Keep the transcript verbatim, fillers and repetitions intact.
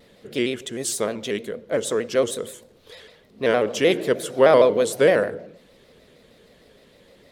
gave to his son Jacob, uh, sorry, Joseph. Now Jacob's well was there,